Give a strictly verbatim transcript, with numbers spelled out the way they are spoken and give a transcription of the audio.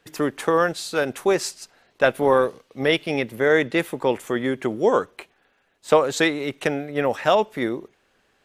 through turns and twists that were making it very difficult for you to work. So, so it can, you know, help you